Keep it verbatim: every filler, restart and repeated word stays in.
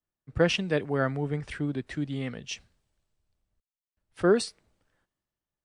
impression that we are moving through the two D image. First,